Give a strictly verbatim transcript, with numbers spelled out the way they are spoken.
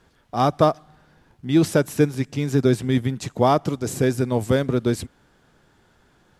Ata mil setecentos e quinze, dois mil e vinte e quatro, de seis de novembro de dois mil e vinte e quatro.